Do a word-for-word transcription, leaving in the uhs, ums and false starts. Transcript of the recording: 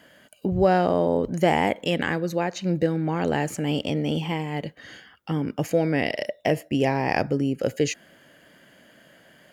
Well, that, and I was watching Bill Maher last night, and they had um, a former F B I, I I believe, official